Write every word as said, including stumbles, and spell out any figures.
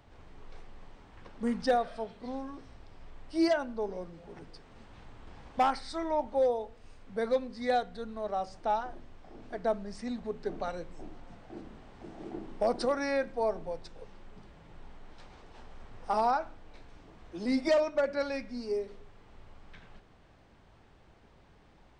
মির্জা ফখরুল কি আন্দোলন করেছে? পাঁচশো লোকও বেগম জিয়ার জন্য রাস্তা একটা মিছিল করতে পারেনি বছরের পর বছর। আর লিগ্যাল ব্যাটেলে গিয়ে